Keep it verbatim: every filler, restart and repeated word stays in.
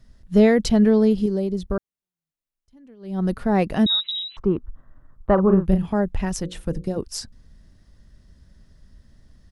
There tenderly he laid his burden, tenderly on the crag steep, that would have been hard passage for the goats.